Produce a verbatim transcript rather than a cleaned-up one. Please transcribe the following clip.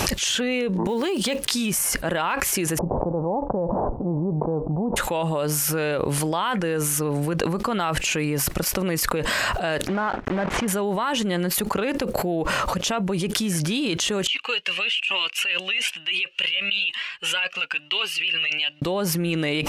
Чи були якісь реакції за ці чотири роки від будь-кого з влади, з виконавчої, з представницької на, на ці зауваження, на цю критику, хоча б якісь дії? Чи очікуєте ви, що цей лист дає прямі заклики до звільнення, до зміни